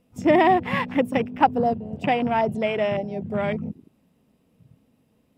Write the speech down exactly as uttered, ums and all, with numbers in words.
It's like a couple of train rides later and you're broke.